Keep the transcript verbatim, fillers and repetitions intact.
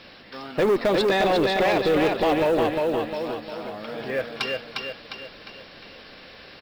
Hey, we come stand on the strap and we'll pop over. Yeah, yeah, yeah.